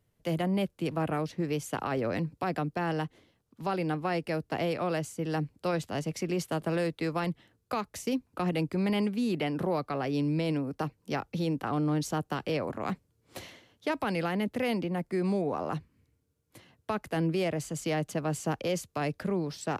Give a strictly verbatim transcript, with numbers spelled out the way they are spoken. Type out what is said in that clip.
tehdä nettivaraus hyvissä ajoin. Paikan päällä valinnan vaikeutta ei ole, sillä toistaiseksi listalta löytyy vain kaksi kaksikymmentäviisi ruokalajin menuta ja hinta on noin sata euroa. Japanilainen trendi näkyy muualla. Paktan vieressä sijaitsevassa Espai Cruissa